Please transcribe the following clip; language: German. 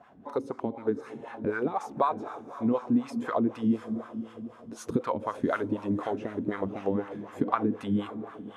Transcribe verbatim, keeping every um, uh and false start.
supporten willst. Last but not least, für alle, die, das dritte Offer, für alle, die den Coaching mit mir machen wollen, für alle, die